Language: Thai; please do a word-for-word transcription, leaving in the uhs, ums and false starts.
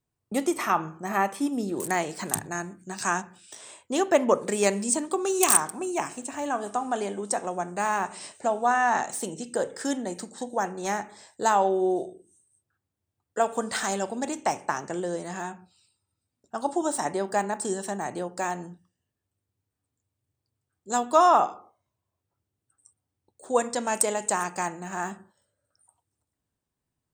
ยุติธรรมนะคะที่มีอยู่ในขณะนั้นนะคะนี่ก็เป็นบทเรียนที่ฉันก็ไม่อยากไม่อยากที่จะให้เราจะต้องมาเรียนรู้จากรวันด้าเพราะว่าสิ่งที่เกิดขึ้นในทุกๆวันนี้เราเราคนไทยเราก็ไม่ได้แตกต่างกันเลยนะคะเราก็พูดภาษาเดียวกันนับถือศาสนาเดียวกันเราก็ควรจะมาเจรจากันนะคะ